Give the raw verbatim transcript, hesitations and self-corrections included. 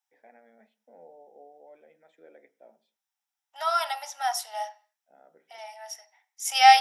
lejana, me imagino, o, o en la misma ciudad en la que estabas. No, en la misma ciudad. Ah, perfecto. Eh, no sé. Sí hay